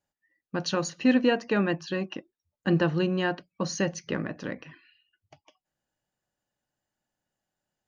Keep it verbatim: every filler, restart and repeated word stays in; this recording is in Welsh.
Mae trawsffurfiad geometrig yn dafluniad o set geometrig.